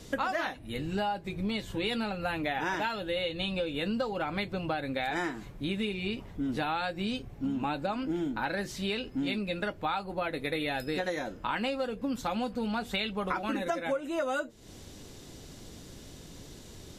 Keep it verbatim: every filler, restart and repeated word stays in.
எல்லாத்துக்குமே சுயநலம் தாங்க. அதாவது நீங்க எந்த ஒரு அமைப்பும் பாருங்க, இதில் ஜாதி மதம் அரசியல் என்கின்ற பாகுபாடு கிடையாது. அனைவருக்கும் சமத்துவமா செயல்படுவோம் கொள்கையை